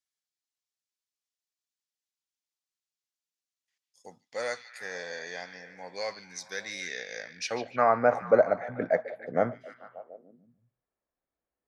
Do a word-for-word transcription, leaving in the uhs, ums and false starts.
خُد بالك آه، يعني الموضوع بالنسبة لي آه، مشوّق نوعًا ما، خُد بالك أنا باحب الأكل تمام،